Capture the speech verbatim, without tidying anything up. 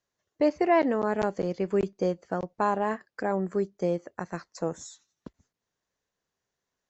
Beth yw'r enw a roddir i fwydydd fel bara, grawnfwydydd a thatws?